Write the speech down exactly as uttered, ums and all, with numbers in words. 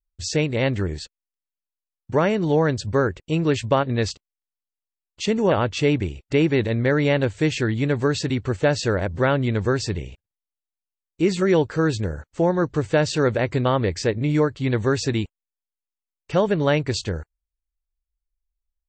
Saint Andrews. Brian Lawrence Burt, English botanist. Chinua Achebe, David and Mariana Fisher, University professor at Brown University. Israel Kirzner, former professor of economics at New York University. Kelvin Lancaster.